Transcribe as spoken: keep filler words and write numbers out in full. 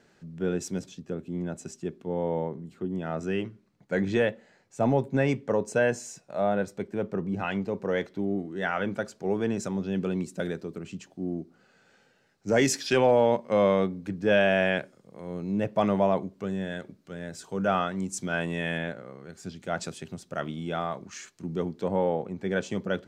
Byli jsme s přítelkyní na cestě po východní Asii. Takže samotný proces, respektive probíhání toho projektu, já vím tak z poloviny, samozřejmě byly místa, kde to trošičku zajiskřilo, kde nepanovala úplně, úplně shoda, nicméně, jak se říká, čas všechno spraví a už v průběhu toho integračního projektu